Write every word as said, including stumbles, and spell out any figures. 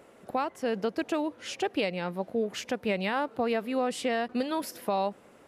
Wykład dotyczył szczepienia. Wokół szczepienia pojawiło się mnóstwo